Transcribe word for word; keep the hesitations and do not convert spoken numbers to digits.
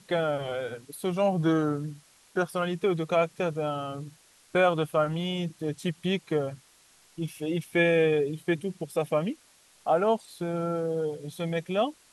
qu'un- ce genre de personnalité ou de caractère d'un père de famille t- typique, euh, il fait, il fait, il fait tout pour sa famille. Alors, ce, ce mec-là,